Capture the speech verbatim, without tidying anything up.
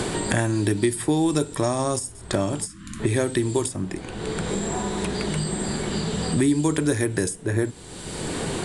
And before the class starts, we have to import something. We imported the headers. The head